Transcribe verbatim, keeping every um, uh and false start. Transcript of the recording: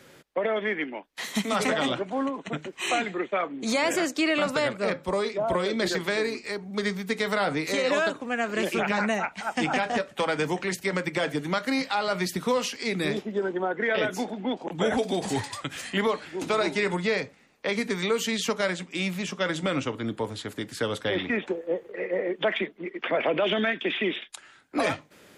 Ωραίο δίδυμο. Να είστε καλά. Πάλι μπροστά μου. Γεια σας κύριε Λοβέρδο. Ε, πρωί, πρωί μεσημέρι, ε, με τη δείτε και βράδυ. Καιρό ε, έχουμε να βρεθούμε, ναι. Η Κάτια, το ραντεβού κλείστηκε με την Κάτια τη Μακρύ, αλλά δυστυχώς είναι. Κλείστηκε με τη Μακρύ, αλλά γκούχου γκούχου. Γκούχου γκούχου. Λοιπόν, τώρα κύριε Υπουργέ, έχετε δηλώσει ήδη σοκαρισμένος από την υπόθεση αυτή της Εύας Καηλή. Εσείς, ε, ε, εντάξει, φαντάζομαι και εσείς. Ναι.